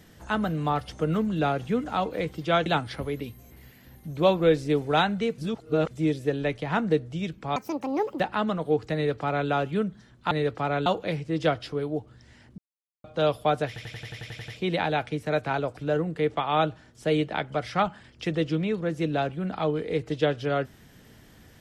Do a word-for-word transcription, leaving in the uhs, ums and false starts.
امن مارچ په نوم لاریون او احتجاج اعلان شوی دی. دوه ورځې وړاندې زلوک په دیر ضلع کې هم د دیر پاڅون په نوم د امن غوښتنې لپاره لاریون لپاره او احتجاج شوی و. د خوازخیل علاقې سره تعلق لرونکی فعال سید اکبر شاه چې د جمعې ورځې لاریون او احتجاج